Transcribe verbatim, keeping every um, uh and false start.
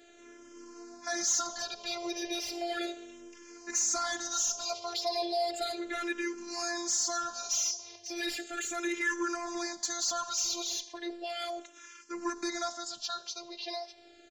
Hey, so good to be with you this morning. Excited. This is the first time in a long time we're going to do one service. So this is your first Sunday here. We're normally in two services, which is pretty wild. That we're big enough as a church that we can